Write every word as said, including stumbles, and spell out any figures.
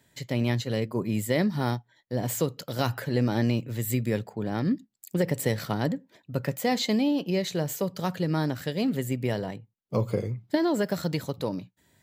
יש את העניין של האגואיזם, לעשות רק למעני וזיבי על כולם, זה קצה אחד. בקצה השני יש לעשות רק למען אחרים וזיבי עליי. אוקיי. בסדר, זה ככה דיכוטומי.